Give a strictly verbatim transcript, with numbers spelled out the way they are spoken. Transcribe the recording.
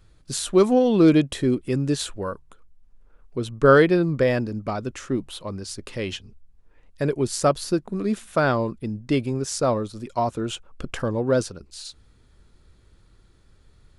The swivel alluded to in this work was buried and abandoned by the troops on this occasion, and it was subsequently found in digging the cellars of the author's paternal residence.